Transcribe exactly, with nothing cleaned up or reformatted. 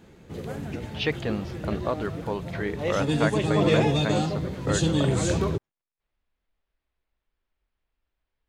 Chickens and other poultry are attacked by many kinds of birds.